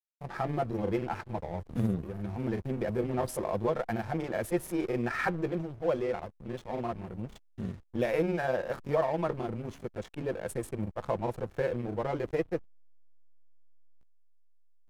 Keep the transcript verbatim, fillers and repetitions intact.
محمد وما بين احمد عاطف، يعني هم الاثنين بيقدموا نفس الادوار. انا همي الاساسي ان حد منهم هو اللي يلعب مش عمر مرموش، لان اختيار عمر مرموش في التشكيل الاساسي لمنتخب مصر في المباراه اللي فاتت